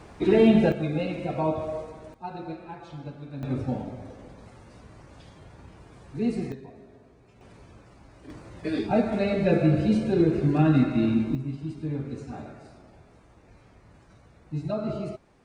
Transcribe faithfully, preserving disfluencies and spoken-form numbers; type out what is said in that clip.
Claims that we make about adequate action that we can perform. This is the point. I claim that the history of humanity is the history of the science. It's not the history